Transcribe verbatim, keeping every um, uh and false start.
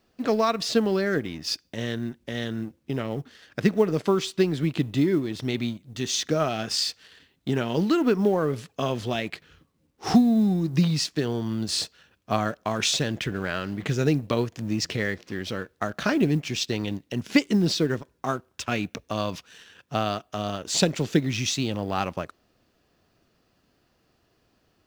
I think a lot of similarities, and and you know, I think one of the first things we could do is maybe discuss, you know, a little bit more of of like who these films are are centered around, because I think both of these characters are are kind of interesting and and fit in the sort of archetype of uh uh central figures you see in a lot of like